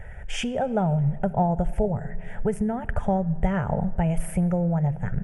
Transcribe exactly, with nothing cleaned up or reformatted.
She alone of all the four was not called thou by a single one of them.